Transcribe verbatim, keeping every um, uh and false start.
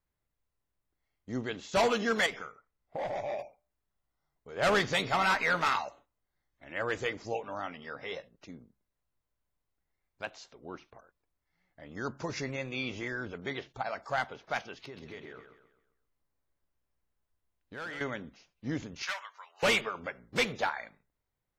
You've insulted your maker. Ho, ho, ho. With everything coming out your mouth. And everything floating around in your head, too. That's the worst part. And you're pushing in these ears the biggest pile of crap as fast as kids get here. You're even using children for labor, but big time.